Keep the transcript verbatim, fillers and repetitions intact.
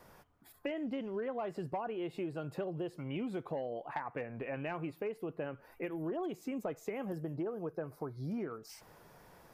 Finn didn't realize his body issues until this musical happened, and now he's faced with them. It really seems like Sam has been dealing with them for years.